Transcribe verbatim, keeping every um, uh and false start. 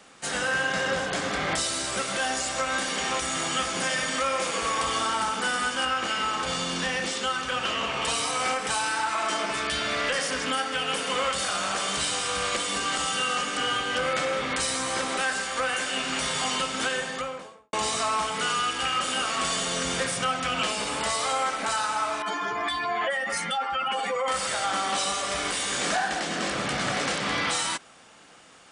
The best friend on the paper. No, no, no, it's not gonna work out. This is not gonna work out. No, no, no, the best friend on the paper. Oh, no, no, no, it's not gonna work out. It's not gonna work out.